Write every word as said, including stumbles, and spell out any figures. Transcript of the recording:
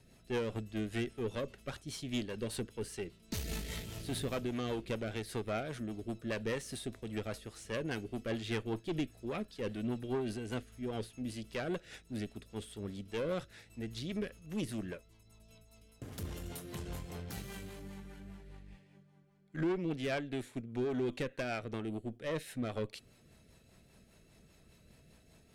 de V Europe, partie civile dans ce procès. Ce sera demain au Cabaret Sauvage. Le groupe Labesse se produira sur scène, un groupe algéro-québécois qui a de nombreuses influences musicales. Nous écouterons son leader, Nedjim Bouizoul. Le mondial de football au Qatar dans le groupe F, Maroc